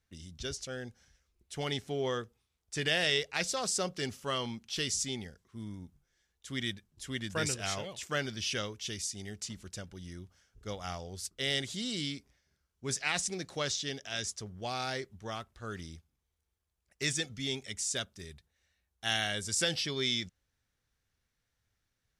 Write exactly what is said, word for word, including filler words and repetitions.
He just turned twenty-four today. I saw something from Chase Senior, who tweeted tweeted friend this out. Show. Friend of the show, Chase Senior, T for Temple U, go Owls. And he was asking the question as to why Brock Purdy isn't being accepted as essentially